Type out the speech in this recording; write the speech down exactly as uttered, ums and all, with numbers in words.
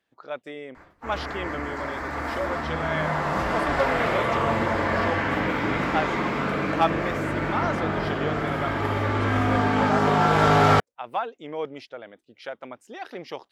דמוקרטיים, משקיעים במיומנויות התקשורת שלהם, עושים כל מיני דברים שלא מתקשורת. אז המשימה הזאת של להיות בן אדם אבל היא מאוד משתלמת, כי כשאתה מצליח למשוך